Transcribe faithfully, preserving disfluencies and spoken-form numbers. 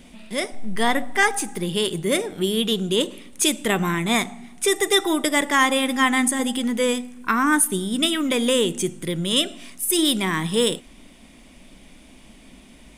घर का चित्र है. ഇത് വീടിന്റെ ചിത്രമാണ്. ചിത്രത്തിൽ കൂട്ടുകാർക്ക് ആരെയാണ് കാണാൻ സാധിക്കുന്നത്? ആ സീനയുണ്ടല്ലേ, ചിത്രമേ സീന ഹേ.